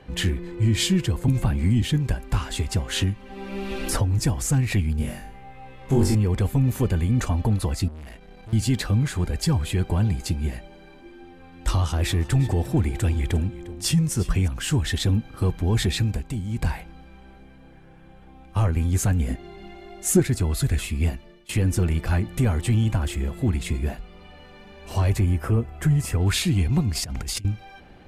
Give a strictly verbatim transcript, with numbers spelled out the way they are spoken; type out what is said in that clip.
致与师者风范于一身的大学教师，从教三十余年，不仅有着丰富的临床工作经验以及成熟的教学管理经验，他还是中国护理专业中亲自培养硕士生和博士生的第一代。二零一三年，四十九岁的许燕选择离开第二军医大学护理学院，怀着一颗追求事业梦想的心，